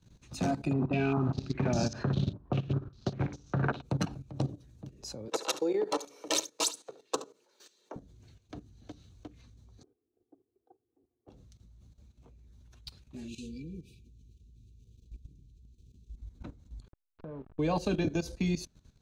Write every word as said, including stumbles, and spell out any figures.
tacking it down because so it's clear. And so we also did this piece